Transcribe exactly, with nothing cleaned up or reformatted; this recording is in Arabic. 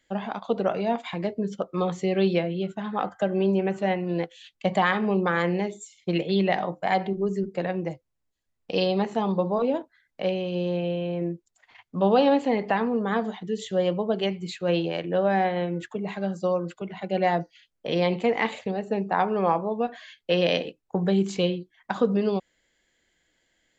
راح اخد رأيها في حاجات مص- مصيرية، هي فاهمة اكتر مني، مثلا كتعامل مع الناس في العيلة او في قعد جوزي والكلام ده. إيه مثلا بابايا، إيه بابايا مثلا التعامل معاه في حدود شوية، بابا جد شوية، اللي هو مش كل حاجة هزار، مش كل حاجة لعب. إيه يعني كان اخر مثلا تعامله مع بابا إيه كوباية شاي اخد منه